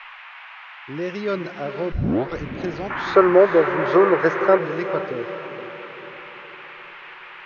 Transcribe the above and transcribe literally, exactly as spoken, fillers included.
L'Hérione à rebours est présente seulement dans une zone restreinte de l'équateur.